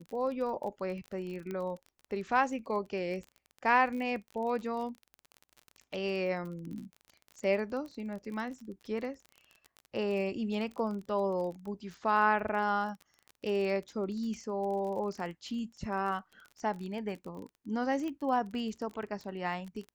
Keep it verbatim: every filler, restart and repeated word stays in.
pollo, o puedes pedirlo trifásico, que es carne, pollo, em, cerdo, si no estoy mal, si tú quieres. eh, y viene con todo, butifarra, eh, chorizo o salchicha, o sea, viene de todo. No sé si tú has visto por casualidad en TikTok